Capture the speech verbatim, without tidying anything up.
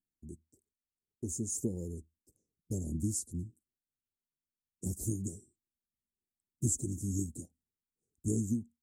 Och så svaret bara en viskning. Jag tror dig. Du skulle inte ljuga. Du har gjort